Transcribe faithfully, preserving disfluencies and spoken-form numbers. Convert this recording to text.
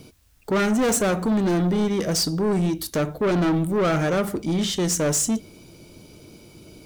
Kuanzia saa kumi na mbili asubuhi tutakuwa na mvua halafu iishe saa sita